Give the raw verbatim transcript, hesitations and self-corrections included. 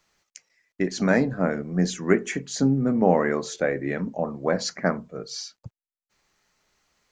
Its main home is Richardson Memorial Stadium on West Campus.